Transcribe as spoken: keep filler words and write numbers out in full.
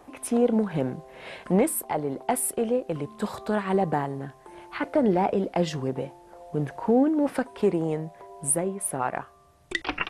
كتير مهم نسأل الأسئلة اللي بتخطر على بالنا حتى نلاقي الأجوبة ونكون مفكرين زي سارة.